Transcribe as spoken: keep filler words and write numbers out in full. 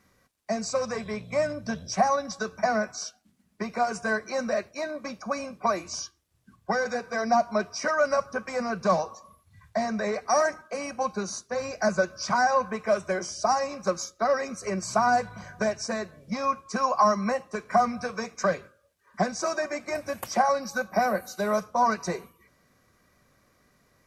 And so they begin to challenge the parents because they're in that in-between place where that they're not mature enough to be an adult, and they aren't able to stay as a child because there's signs of stirrings inside that said, you too are meant to come to victory. And so they begin to challenge the parents, their authority.